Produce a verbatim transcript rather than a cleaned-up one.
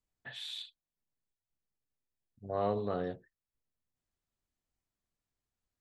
Vallahi.